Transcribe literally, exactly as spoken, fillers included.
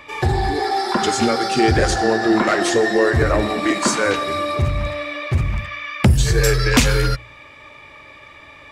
Just another kid that's going through life, so worried that I won't be accepted. Said that.